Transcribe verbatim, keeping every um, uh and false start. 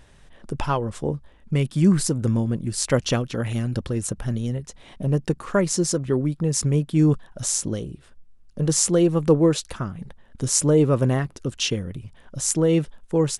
The powerful make use of the moment you stretch out your hand to place a penny in it, and at the crisis of your weakness make you a slave, and a slave of the worst kind, the slave of an act of charity, a slave forced